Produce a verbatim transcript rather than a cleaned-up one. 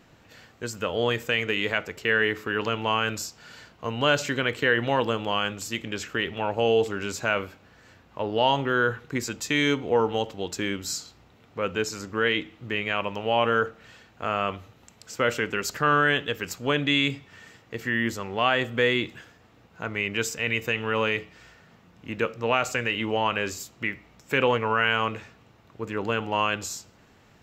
This is the only thing that you have to carry for your limb lines. Unless you're going to carry more limb lines, you can just create more holes or just have a longer piece of tube or multiple tubes. But this is great being out on the water, um, especially if there's current, if it's windy, if you're using live bait. I mean, just anything really. You don't, the last thing that you want is be fiddling around with your limb lines.